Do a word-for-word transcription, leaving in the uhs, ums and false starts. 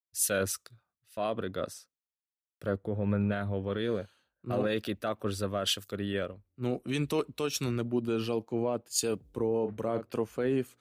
Сеск Фабрегас, про якого ми не говорили, ну, але який також завершив кар'єру. Ну, він то, точно не буде жалкуватися про брак трофеїв,